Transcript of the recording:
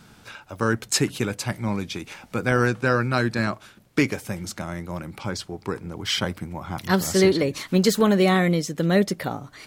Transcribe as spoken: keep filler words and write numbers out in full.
a very particular technology. But there are there are no doubt bigger things going on in post-war Britain that were shaping what happened. Absolutely. I mean, just one of the ironies of the motor car